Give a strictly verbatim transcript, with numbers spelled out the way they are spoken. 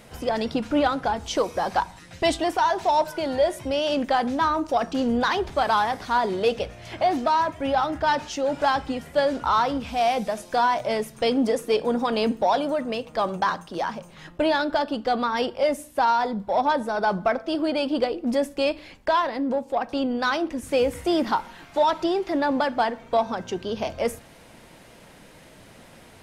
यानी कि प्रियंका चोपड़ा का। पिछले साल फोर्ब्स की लिस्ट में इनका नाम उनचास पर आया था, लेकिन इस बार प्रियंका चोपड़ा की फिल्म आई है द स्काई इज पिंक, जिससे उन्होंने बॉलीवुड में कमबैक किया है। प्रियंका की कमाई इस साल बहुत ज्यादा बढ़ती हुई देखी गई, जिसके कारण वो उनचास से सीधा चौदहवें नंबर पर पहुंच चुकी है। इस